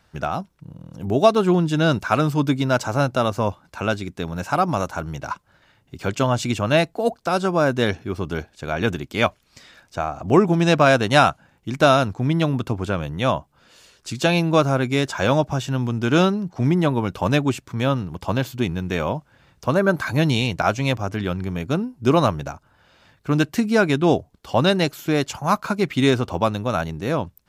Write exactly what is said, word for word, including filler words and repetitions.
입니다. 음, 뭐가 더 좋은지는 다른 소득이나 자산에 따라서 달라지기 때문에 사람마다 다릅니다. 결정하시기 전에 꼭 따져봐야 될 요소들 제가 알려드릴게요. 자, 뭘 고민해봐야 되냐? 일단 국민연금부터 보자면요. 직장인과 다르게 자영업 하시는 분들은 국민연금을 더 내고 싶으면 뭐 더 낼 수도 있는데요. 더 내면 당연히 나중에 받을 연금액은 늘어납니다. 그런데 특이하게도 더 낸 액수에 정확하게 비례해서 더 받는 건 아닌데요.